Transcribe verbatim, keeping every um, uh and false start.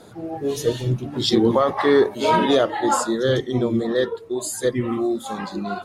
Je crois que Julie apprécierait une omelette au cèpe pour son dîner.